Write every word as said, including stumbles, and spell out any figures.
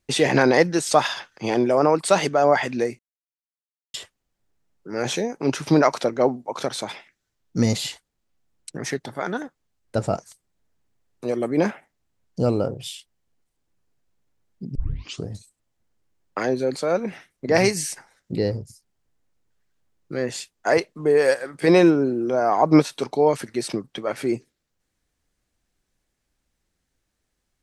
ماشي، احنا هنعد الصح، يعني لو انا قلت صح يبقى واحد ليا. ماشي، ونشوف مين اكتر جاوب اكتر صح. ماشي. ماشي، اتفقنا. اتفقنا. يلا بينا. يلا يا باشا. سؤال. عايز اقول سؤال. جاهز. جاهز. ماشي، اي ب... فين ال- عظمة الترقوة في الجسم بتبقى فين؟